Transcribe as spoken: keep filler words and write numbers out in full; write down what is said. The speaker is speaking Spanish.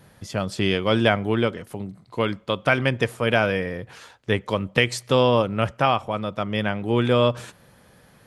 Sí, el gol de Angulo, que fue un gol totalmente fuera de, de contexto. No estaba jugando tan bien Angulo.